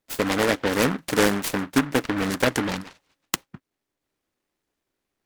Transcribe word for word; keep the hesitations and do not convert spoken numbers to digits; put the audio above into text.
De manera coherent, creen sentit de comunitat humana.